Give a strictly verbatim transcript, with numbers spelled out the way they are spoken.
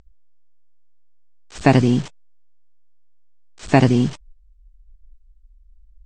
Fetty. Fetty.